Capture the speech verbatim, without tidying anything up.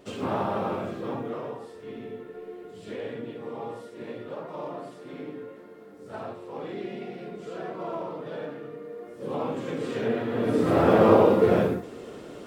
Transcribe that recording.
Szlak Dąbrowski, z ziemi włoskiej do Polski, za Twoim przewodem złączył się z narodem.